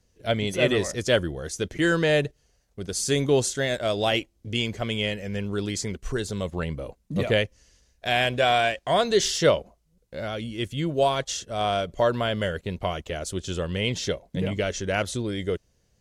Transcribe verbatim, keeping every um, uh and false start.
I mean, it's it everywhere. is. It's everywhere. It's the pyramid with a single strand uh, light beam coming in and then releasing the prism of rainbow. Okay, yeah. and uh, on this show, uh, if you watch uh, Pardon My American podcast, which is our main show, and yeah. you guys should absolutely go.